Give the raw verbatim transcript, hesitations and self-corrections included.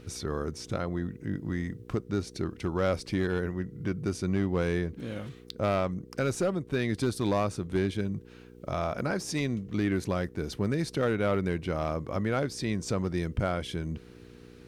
So it's time we we put this to, to rest here, and we did this a new way. And, yeah. Um, and a seventh thing is just a loss of vision. Uh, and I've seen leaders like this. When they started out in their job, I mean, I've seen some of the impassioned